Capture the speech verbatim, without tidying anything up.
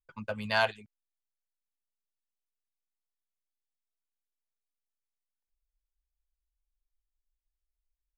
contaminar.